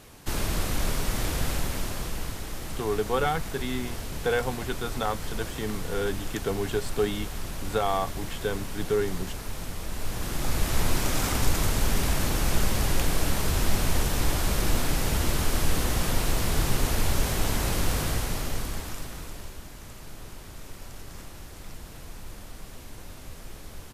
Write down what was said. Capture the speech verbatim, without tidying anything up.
Tu Libora, který, kterého můžete znát především díky tomu, že stojí za účtem, Twitterovým účtem.